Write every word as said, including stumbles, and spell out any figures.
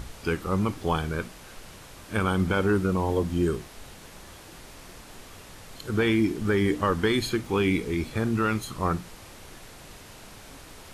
on the planet, and I'm better than all of you. They, they are basically a hindrance on